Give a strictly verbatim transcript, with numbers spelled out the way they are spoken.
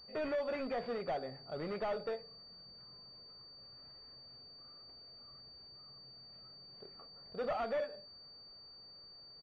Lowering कैसे निकालें? अभी निकालते। तो देखो, अगर